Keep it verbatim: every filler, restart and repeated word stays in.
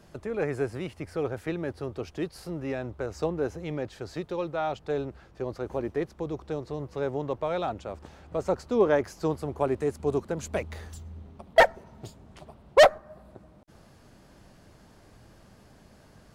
Natürlich ist es wichtig, solche Filme zu unterstützen, die ein besonderes Image für Südtirol darstellen, für unsere Qualitätsprodukte und unsere wunderbare Landschaft. Was sagst du, Rex, zu unserem Qualitätsprodukt, dem Speck?